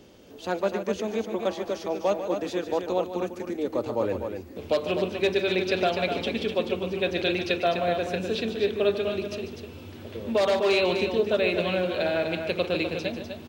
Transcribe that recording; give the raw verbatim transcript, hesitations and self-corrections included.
সাংবাদিকদের সঙ্গে প্রকাশিত সংবাদ ও দেশের বর্তমান পরিস্থিতি নিয়ে কথা বলেন। পত্রপত্রিকা যেটা লিখছে তার মানে কিছু কিছু পত্রপত্রিকা যেটা লিখছে তার মানে এটা সেন্সেশন ক্রিয়েট করার জন্য লিখছে। বরাবরই অতীতেও তারা এই ধরনের মিথ্যা কথা লিখেছে।